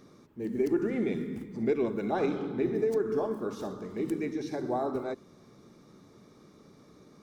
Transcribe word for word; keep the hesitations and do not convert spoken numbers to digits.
Maybe they were dreaming. It's the middle of the night. Maybe they were drunk or something. Maybe they just had wild imagination.